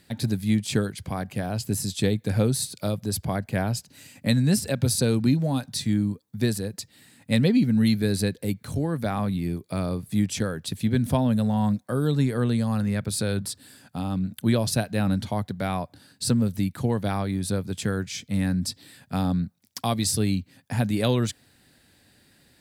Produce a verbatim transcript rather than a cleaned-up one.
Back to the View Church podcast. This is Jake, the host of this podcast. And in this episode, we want to visit and maybe even revisit a core value of View Church. If you've been following along early, early on in the episodes, um, we all sat down and talked about some of the core values of the church and um, obviously had the elders